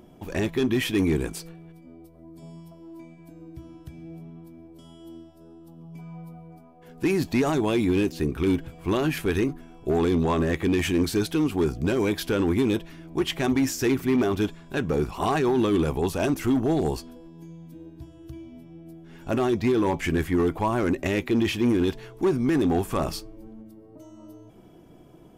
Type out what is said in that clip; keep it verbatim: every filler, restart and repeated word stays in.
of air conditioning units. These D I Y units include flush fitting, all-in-one air conditioning systems with no external unit, which can be safely mounted at both high or low levels and through walls. An ideal option if you require an air conditioning unit with minimal fuss.